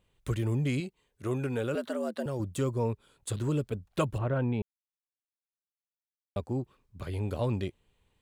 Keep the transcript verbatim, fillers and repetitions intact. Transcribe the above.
ఇప్పటి నుండి రెండు నెలల తర్వాత నా ఉద్యోగం, చదువుల పెద్ద భారాన్ని నాకు భయంగా ఉంది.